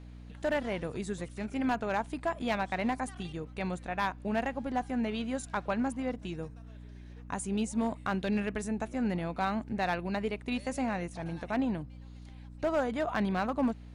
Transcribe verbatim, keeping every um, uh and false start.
Héctor Herrero y su sección cinematográfica, y a Macarena Castillo, que mostrará una recopilación de vídeos a cuál más divertido. Asimismo, Antonio, en representación de Neocan, dará algunas directrices en adiestramiento canino. Todo ello animado como